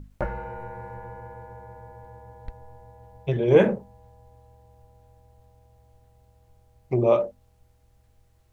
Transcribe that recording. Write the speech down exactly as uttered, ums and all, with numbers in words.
الايه؟ لا.